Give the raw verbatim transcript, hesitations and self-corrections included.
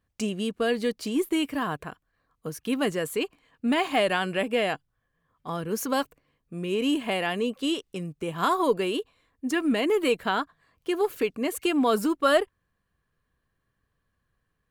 T V پر جو چیز دیکھ رہا تھا اس کی وجہ سے میں حیران رہ گیا، اور اس وقت میری حیرانی کی انتہا ہو گئی جب میں نے دیکھا کہ وہ فٹنس کے موضوع پر